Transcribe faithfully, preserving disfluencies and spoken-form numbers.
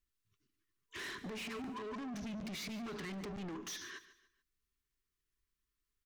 Deixeu-ho coure uns vint-i-cinc o trenta minuts.